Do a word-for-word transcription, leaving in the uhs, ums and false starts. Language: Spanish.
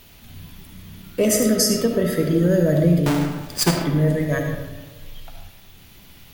Es el osito preferido de Valeria, su primer regalo.